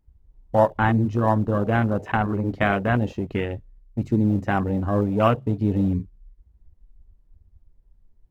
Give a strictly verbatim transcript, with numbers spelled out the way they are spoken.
با انجام دادن و تمرین کردنشه که میتونیم این تمرین ها رو یاد بگیریم